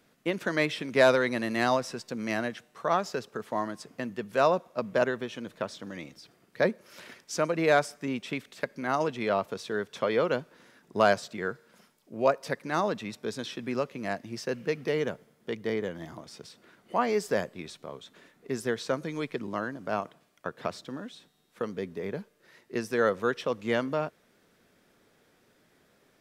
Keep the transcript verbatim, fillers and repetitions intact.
information gathering and analysis to manage process performance and develop a better vision of customer needs. Okay? Somebody asked the Chief Technology Officer of Toyota last year what technologies business should be looking at. He said big data, big data analysis. Why is that, do you suppose? Is there something we could learn about our customers from big data? Is there a virtual Gemba